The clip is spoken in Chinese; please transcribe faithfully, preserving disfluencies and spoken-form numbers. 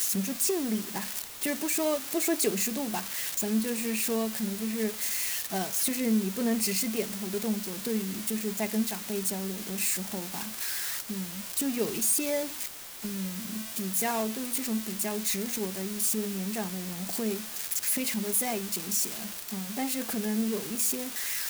怎么说敬礼吧，就是不说不说九十度吧，咱们就是说可能就是呃就是你不能只是点头的动作，对于就是在跟长辈交流的时候吧，嗯就有一些嗯比较对于这种比较执着的一些年长的人会非常的在意这些，嗯但是可能有一些